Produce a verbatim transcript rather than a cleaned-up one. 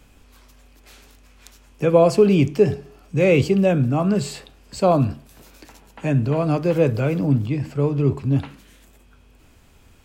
Det var så lite, det er ikke nevnende, sa han, enda han hadde reddet en unge fra å drukne.